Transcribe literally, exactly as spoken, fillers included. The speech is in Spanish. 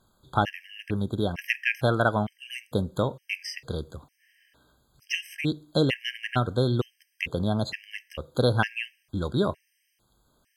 permitirían hacer el dragón, intentó en secreto. Y el hermano menor de Luke, que tenía en ese momento tres años, lo vio.